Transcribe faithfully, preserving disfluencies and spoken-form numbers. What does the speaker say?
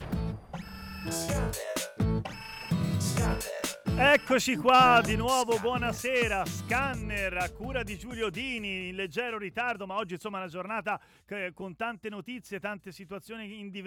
Eccoci qua di nuovo, buonasera. Scanner a cura di Giulio Dini, in leggero ritardo, ma oggi insomma è una giornata con tante notizie, tante situazioni in diversi